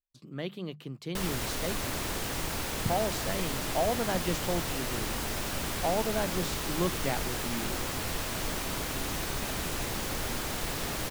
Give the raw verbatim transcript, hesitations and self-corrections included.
making a continuing statement. Paul's saying, all that I just told you to do, all that I just looked at with you,